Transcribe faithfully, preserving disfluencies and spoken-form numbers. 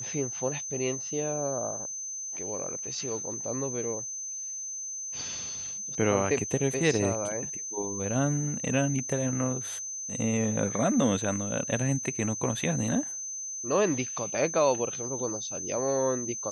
En fin, fue una experiencia que, bueno, ahora te sigo contando, pero Pero ¿a bastante qué te refieres? pesada, ¿Qué ¿eh? tipo, eran, eran italianos eh, random, o sea, no era era gente que no conocías ni nada. No en discoteca o, por ejemplo, cuando salíamos en discoteca.